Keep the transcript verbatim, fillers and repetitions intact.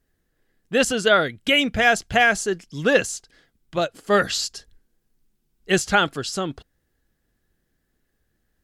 This is our Game Pass passage list. But first, it's time for some